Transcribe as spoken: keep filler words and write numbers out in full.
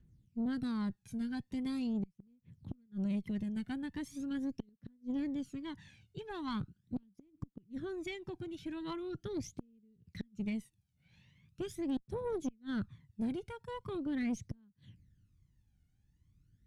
まだつながってないですね。コロナの影響でなかなか進まずという感じなんですが、今は、まあ、全国、日本全国に広がろうとしている感じです。ですが、当時は成田空港ぐらいしか